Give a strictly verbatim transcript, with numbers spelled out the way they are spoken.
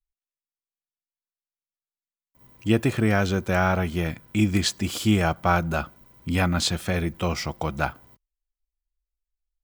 Γιατί χρειάζεται άραγε η δυστυχία πάντα για να σε φέρει τόσο κοντά?